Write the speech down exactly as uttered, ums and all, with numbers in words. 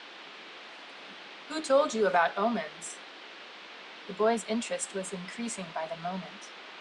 Who told you about omens? The boy's interest was increasing by the moment.